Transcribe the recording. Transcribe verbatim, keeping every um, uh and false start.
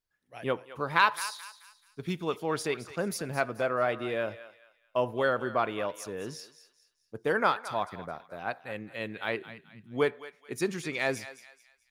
Right. You know, perhaps the people at Florida State and Clemson have a better idea of where everybody else is, but they're not talking about that. And and I, what it's interesting, as